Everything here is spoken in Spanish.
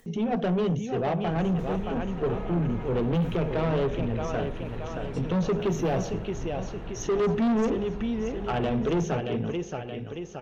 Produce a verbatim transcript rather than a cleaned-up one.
También se va a pagar impuestos por julio, por el mes que acaba de finalizar. Entonces, ¿qué se hace? Se le pide a la empresa que no